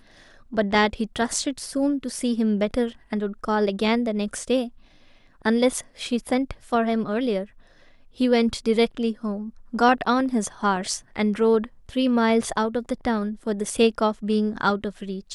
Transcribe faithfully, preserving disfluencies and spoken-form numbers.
but that he trusted soon to see him better and would call again the next day. Unless she sent for him earlier, he went directly home, got on his horse, and rode three miles out of the town for the sake of being out of reach.